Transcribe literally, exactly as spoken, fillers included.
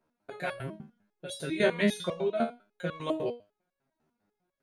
A Cannes estaria més còmode que en Lahore.